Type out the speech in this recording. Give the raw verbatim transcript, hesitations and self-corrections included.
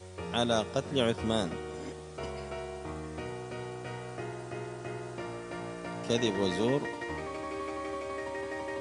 على قتل عثمان. كذب وزور